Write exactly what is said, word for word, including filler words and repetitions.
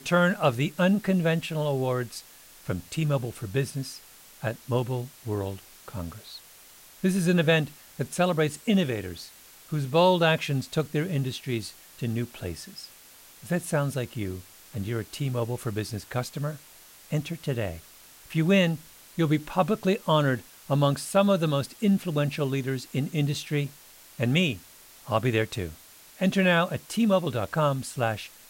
Return of the unconventional awards from T-Mobile for Business at Mobile World Congress. This is an event that celebrates innovators whose bold actions took their industries to new places. If that sounds like you and you're a T-Mobile for Business customer, enter today. If you win, you'll be publicly honored amongst some of the most influential leaders in industry, and me, I'll be there too. Enter now at T-Mobile.com slash